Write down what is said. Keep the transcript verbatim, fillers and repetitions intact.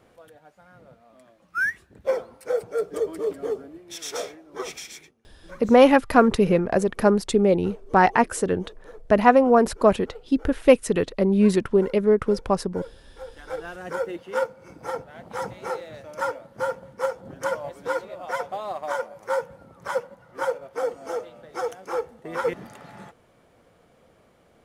It may have come to him, as it comes to many, by accident, but having once got it, he perfected it and used it whenever it was possible.